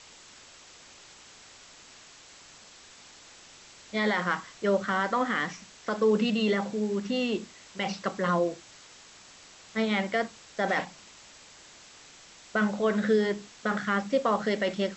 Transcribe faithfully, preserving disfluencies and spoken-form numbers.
เนี่ยแหละค่ะโยคะต้องหาสตูที่ดีและครูที่แมทช์กับเราไม่งั้นก็จะแบบบางคนคือบางคลาสที่ปอเคยไปเทค